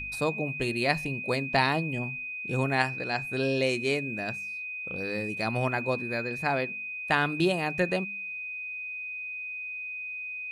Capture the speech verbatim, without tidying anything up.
cumpliría cincuenta años y es una de las leyendas. Le dedicamos una gotita del saber. También antes de